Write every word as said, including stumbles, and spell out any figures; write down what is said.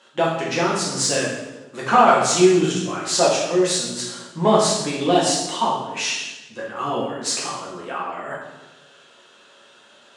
Doctor Johnson said, "The cards used by such persons must be less polished than ours commonly are."